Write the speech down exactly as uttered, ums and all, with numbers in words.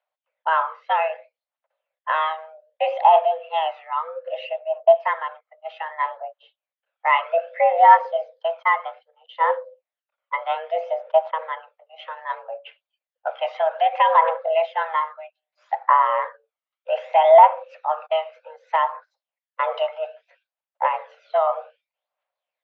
Wow, sorry. Um, this edit here is wrong. It should be data manipulation language. Right, the previous is data definition, and then this is data manipulation language. Okay, so data manipulation language are they select, update, insert, and delete. Right, so